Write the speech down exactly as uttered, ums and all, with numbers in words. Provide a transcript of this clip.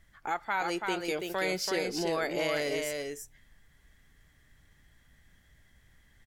I probably, I probably think of friendship, friendship more, more as, as